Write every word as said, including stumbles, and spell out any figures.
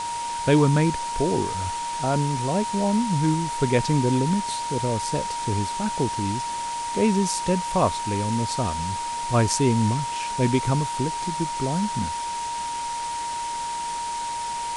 They were made poorer, and like one who, forgetting the limits that are set to his faculties, gazes steadfastly on the sun, by seeing much they become afflicted with blindness.